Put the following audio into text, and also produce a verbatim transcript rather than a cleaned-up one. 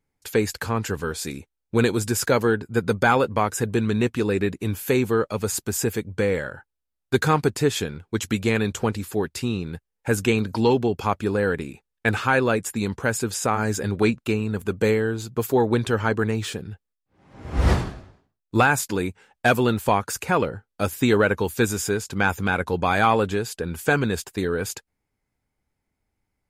faced controversy when it was discovered that the ballot box had been manipulated in favor of a specific bear. The competition, which began in twenty fourteen, has gained global popularity and highlights the impressive size and weight gain of the bears before winter hibernation. Lastly, Evelyn Fox Keller, a theoretical physicist, mathematical biologist, and feminist theorist,